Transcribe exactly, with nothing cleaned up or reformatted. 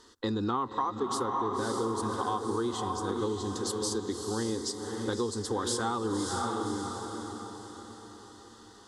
In the nonprofit sector, that goes into operations, that goes into specific grants, that goes into our salaries.